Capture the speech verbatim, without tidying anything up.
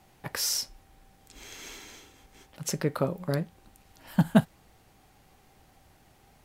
X. That's a good quote, right?